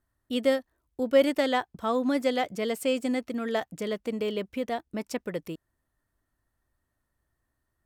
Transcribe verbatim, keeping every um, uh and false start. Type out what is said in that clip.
ഇത് ഉപരിതല, ഭൗമജല ജലസേചനത്തിനുള്ള ജലത്തിന്റെ ലഭ്യത മെച്ചപ്പെടുത്തി.